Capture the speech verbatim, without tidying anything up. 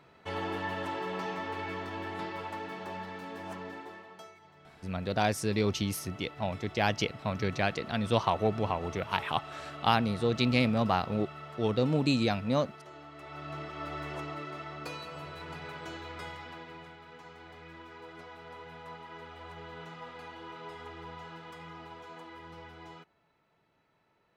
就大概是六七十点哦，就加减哦，就加减。那、啊、你说好或不好，我觉得还好啊。你说今天有没有把我我的目的一样？你要